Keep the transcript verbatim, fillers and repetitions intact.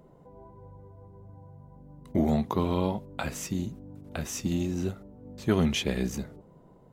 ou encore assis, assise sur une chaise.